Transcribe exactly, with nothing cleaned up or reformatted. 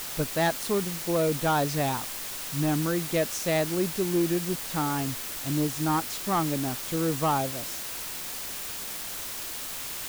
But that sort of glow dies out. Memory gets sadly diluted with time and is not strong enough to revive us.